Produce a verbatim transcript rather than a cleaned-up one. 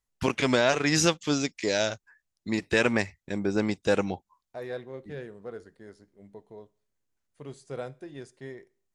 porque me da risa, pues, de que, ah, mi terme en vez de mi termo. Hay algo que ahí me parece que es un poco frustrante y es que